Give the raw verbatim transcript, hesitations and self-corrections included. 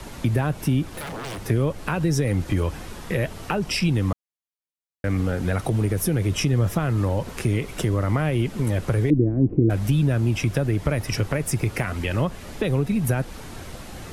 i dati meteo, ad esempio eh, al cinema, nella comunicazione che i cinema fanno, che, che oramai eh, prevede anche la dinamicità dei prezzi, cioè prezzi che cambiano, vengono utilizzati